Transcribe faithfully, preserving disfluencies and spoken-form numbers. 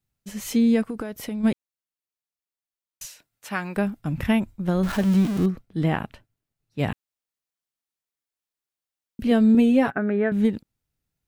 Så sige, jeg kunne godt tænke mig tanker omkring, hvad har livet lært jer? Jeg bliver mere og mere vild